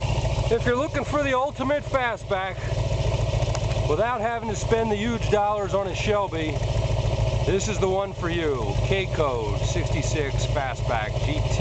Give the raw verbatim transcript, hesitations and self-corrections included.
If you're looking for the ultimate fastback without having to spend the huge dollars on a Shelby, this is the one for you. K-Code sixty-six Fastback G T.